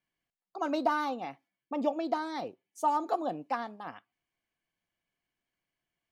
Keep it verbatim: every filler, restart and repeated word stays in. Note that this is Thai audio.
ก็มันไม่ได้ไงมันยกไม่ได้ซ้อมก็เหมือนกันน่ะ